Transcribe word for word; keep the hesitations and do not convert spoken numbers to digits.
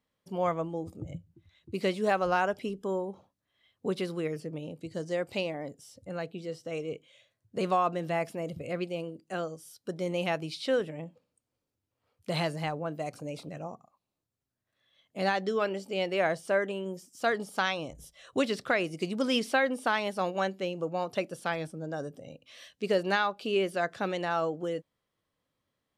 more of a movement because you have a lot of people, which is weird to me because they're parents. And like you just stated, they've all been vaccinated for everything else. But then they have these children that hasn't had one vaccination at all. And I do understand there are certain certain science, which is crazy because you believe certain science on one thing but won't take the science on another thing. Because now kids are coming out with